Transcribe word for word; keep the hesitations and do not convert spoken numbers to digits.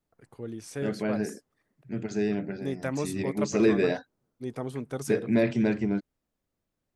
Me Coliseos, parece, parce. me parece bien, me parece bien. Sí, Necesitamos sí, me otra gusta la persona. idea. Necesitamos un De- tercero. Melqui, Melqui, Melqui.